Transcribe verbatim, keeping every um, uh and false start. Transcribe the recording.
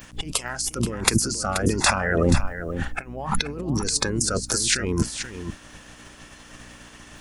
He cast the blankets aside entirely and walked a little distance up the stream.